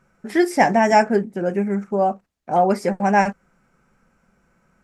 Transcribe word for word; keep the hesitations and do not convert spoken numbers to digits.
之前大家可以觉得就是说，呃，我喜欢他